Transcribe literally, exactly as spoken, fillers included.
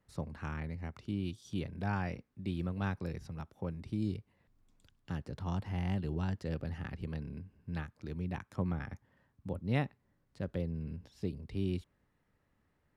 ส่งท้ายนะครับที่เขียนได้ดีมากๆเลยสำหรับคนที่อาจจะท้อแท้หรือว่าเจอปัญหาที่มันหนักหรือไม่ดักเข้ามาบทเนี้ยจะเป็นสิ่งที่